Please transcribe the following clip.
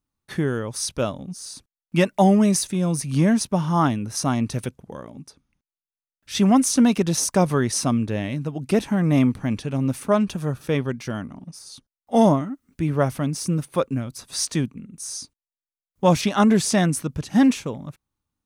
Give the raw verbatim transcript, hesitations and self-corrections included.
cure spills, yet always feels years behind the scientific world. She wants to make a discovery someday that will get her name printed on the front of her favorite journals, or be referenced in the footnotes of students. While she understands the potential of